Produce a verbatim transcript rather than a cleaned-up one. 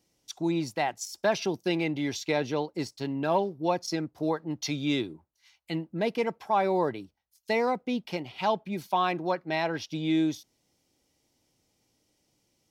squeeze that special thing into your schedule is to know what's important to you and make it a priority. Therapy can help you find what matters to you.